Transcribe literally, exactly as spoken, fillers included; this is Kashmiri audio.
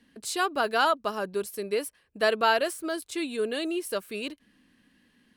بادشاہ بھگا بہادُر سٕنٛدِس دربارس منٛز چھُ یونٲنی سٔفیٖر۔